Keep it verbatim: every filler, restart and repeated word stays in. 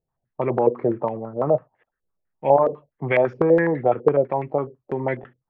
Hello बहुत खेलता हूँ मैं, है ना? और वैसे घर पे रहता हूँ तब तो मैं